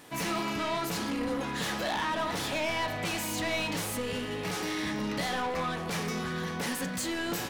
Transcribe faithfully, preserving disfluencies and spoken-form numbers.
Too close to you, but I don't care if these strangers see that I want you, 'cause I do.